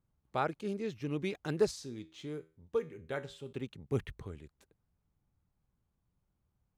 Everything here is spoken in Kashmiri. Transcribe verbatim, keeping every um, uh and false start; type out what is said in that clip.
پارکہِ ہٕنٛدِس جنوٗبی انٛدس سۭتۍ چھِ بٔڑۍ ڈڈٕ سوٚدرٕکۍ بٔٹھۍ پھٔہلِتھ ۔